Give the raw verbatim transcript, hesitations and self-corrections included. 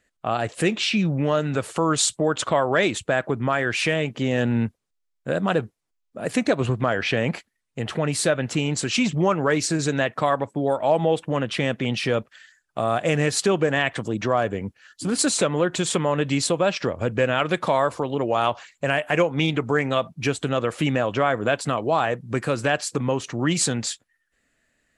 Uh, I think she won the first sports car race back with Meyer Shank in, that might have, I think that was with Meyer Shank in twenty seventeen. So she's won races in that car before, almost won a championship, uh, and has still been actively driving. So this is similar to Simona Di Silvestro, had been out of the car for a little while. And I, I don't mean to bring up just another female driver. That's not why, because that's the most recent